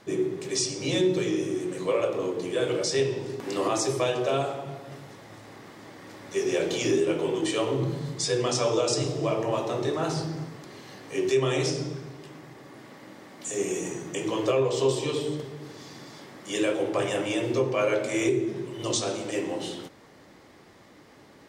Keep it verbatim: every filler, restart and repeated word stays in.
de crecimiento y de mejorar la productividad de lo que hacemos. Nos hace falta, desde aquí, desde la conducción, ser más audaces y jugarnos bastante más. El tema es eh, encontrar los socios y el acompañamiento para que nos animemos.